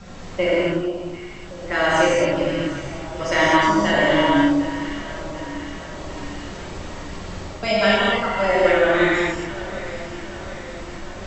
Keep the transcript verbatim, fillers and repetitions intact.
eh, cada cierto tiempo. O sea, no se tarda. Pues, algo que no puede